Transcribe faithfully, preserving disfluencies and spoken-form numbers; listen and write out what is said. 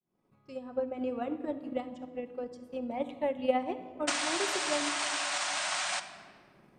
तो यहाँ पर मैंने एक सौ बीस ग्राम चॉकलेट को अच्छे से मेल्ट कर लिया है और थोड़ी सी